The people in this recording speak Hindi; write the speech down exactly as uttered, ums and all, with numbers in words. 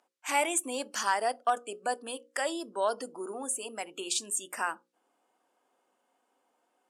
हैरिस ने भारत और तिब्बत में कई बौद्ध गुरुओं से मेडिटेशन सीखा।